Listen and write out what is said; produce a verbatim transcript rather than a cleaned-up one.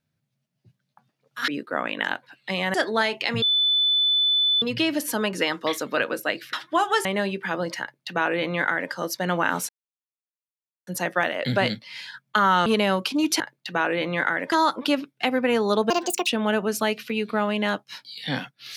Are you growing up? And is it like, I mean, you gave us some examples of what it was like. What was, I know you probably talked about it in your article. It's been a while since I've read it, mm-hmm. but, um, you know, can you talk about it in your article? Give everybody a little bit of description what it was like for you growing up? Yeah.